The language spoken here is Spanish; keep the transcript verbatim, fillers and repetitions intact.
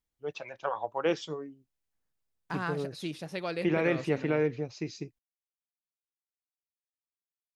lo echan del trabajo por eso y, y Ah, todo ya, eso. sí, ya sé cuál es, pero Filadelfia, sí, no. Filadelfia, sí, sí.